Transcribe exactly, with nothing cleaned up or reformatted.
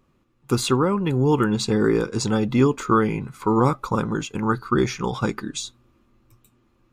The surrounding wilderness area is an ideal terrain for rock climbers and recreational hikers.